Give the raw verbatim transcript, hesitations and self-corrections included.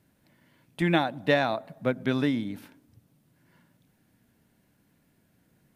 Do not doubt, but believe.